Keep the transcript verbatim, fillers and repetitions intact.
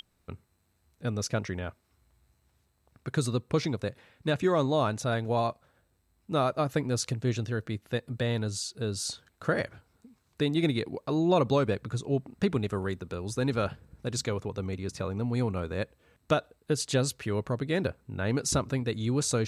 in this country now because of the pushing of that. Now, if you're online saying, well, no, I think this conversion therapy th- ban is, is crap, then you're going to get a lot of blowback because all, people never read the bills. They never, they just go with what the media is telling them. We all know that. But it's just pure propaganda. Name it something that you associate